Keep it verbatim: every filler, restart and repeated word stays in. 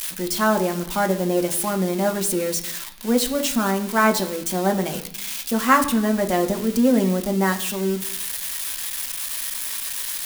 brutality on the part of the native foremen and overseers, which we're trying gradually to eliminate. You'll have to remember, though, that we're dealing with a naturally